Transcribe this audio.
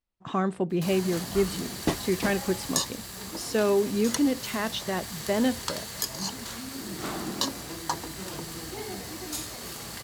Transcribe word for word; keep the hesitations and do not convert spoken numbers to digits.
harmful behavior gives you. So you're trying to quit smoking. So you can attach that benefit